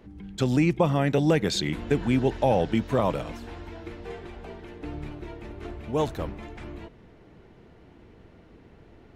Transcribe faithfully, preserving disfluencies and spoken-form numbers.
to leave behind a legacy that we will all be proud of. Welcome